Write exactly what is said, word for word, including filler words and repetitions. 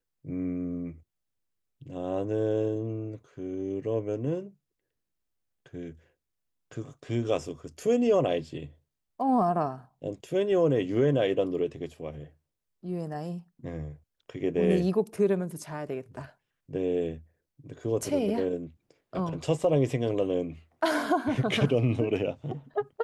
음, 나는 그러면은 그 그 그 가수 그 트웬티원 알지? 어, 알아. 난 트웬티원의 유엔아이란 노래 되게 좋아해. 유엔아이. 네. 그게 오늘 내 이 곡 들으면서 자야 되겠다. 네. 근데 그거 최애야? 들으면은 약간 어. 첫사랑이 생각나는 그런 노래야.